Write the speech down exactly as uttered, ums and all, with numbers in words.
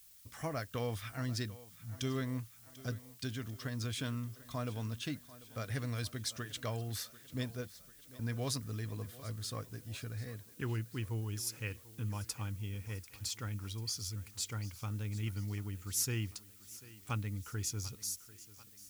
product of R N Z doing a digital transition kind of on the cheap, but having those big stretch goals meant that, and there wasn't the level of oversight that you should have had. Yeah, we, we've always had, in my time here, had constrained resources and constrained funding, and even where we've received funding increases, it's